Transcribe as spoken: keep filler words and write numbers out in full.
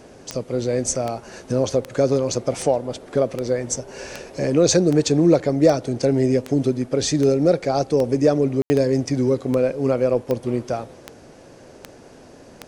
La nostra presenza, della nostra, più che altro della nostra performance, più che la presenza. Eh, non essendo invece nulla cambiato in termini di, appunto, di presidio del mercato, vediamo il duemilaventidue come una vera opportunità.